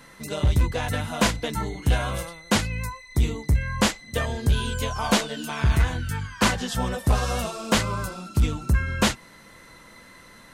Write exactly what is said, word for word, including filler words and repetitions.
Girl, you got a husband who loves you. Don't need you all in mine. I just wanna fuck you.